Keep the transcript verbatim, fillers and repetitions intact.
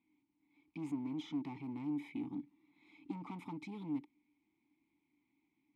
Diesen Menschen da hineinführen, ihn konfrontieren mit